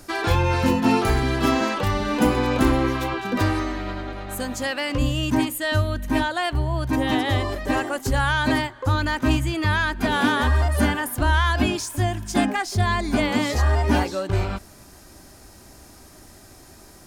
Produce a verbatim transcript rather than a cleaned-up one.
Sunčeveniti se utkale vute, kako čale ona kizinata, se nasvabiš, srčeka šalješ, kaj godi.